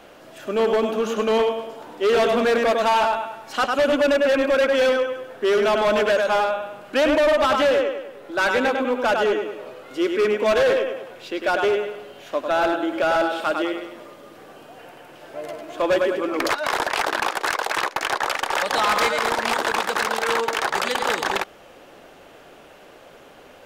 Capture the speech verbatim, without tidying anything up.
শুনো বন্ধু শুনো এই অধমের কথা, ছাত্র জীবনে প্রেম করে কেউ পেও না মনে ব্যথা। প্রেম বড় বাজে, লাগে না কোনো কাজে, যে প্রেম করে সে কাঁদে সকাল বিকাল সাজে। সবাইকে ধন্যবাদ। কত আবেগ